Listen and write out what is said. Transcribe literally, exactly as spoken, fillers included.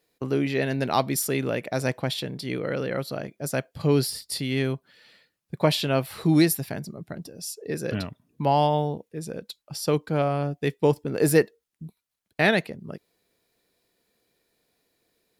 illusion. And then obviously, like, as I questioned you earlier, I was like, as I posed to you the question of who is the Phantom Apprentice? Is it yeah. Maul? Is it Ahsoka? They've both been, is it Anakin? Like,